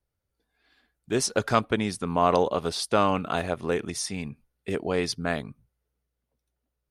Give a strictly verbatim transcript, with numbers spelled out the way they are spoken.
This accompanies the model of a stone I have lately seen. It weighs Meng.